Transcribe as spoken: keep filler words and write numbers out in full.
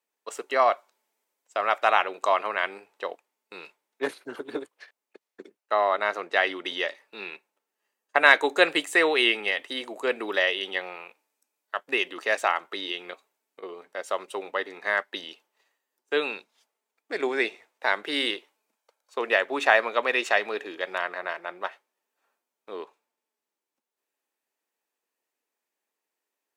สุดยอดสำหรับตลาดองค์กรเท่านั้นจบอืม ก็น่าสนใจอยู่ดีอ่ะอืมขนาด Google Pixel เองเนี่ยที่ Google ดูแลเองยังอัปเดตอยู่แค่สามปีเองเนาะเออแต่ Samsung ไปถึงห้าปีซึ่งไม่รู้สิถามพี่ส่วนใหญ่ผู้ใช้มันก็ไม่ได้ใช้มือถือกันนานขนาดนั้นป่ะเออ